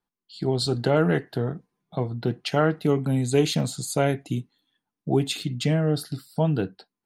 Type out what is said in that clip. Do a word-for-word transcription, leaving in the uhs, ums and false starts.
He was a director of the charity organization Society, which he generously funded.